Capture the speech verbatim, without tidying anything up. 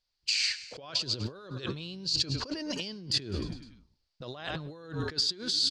Quash is a verb that means to put an end to. The Latin word casus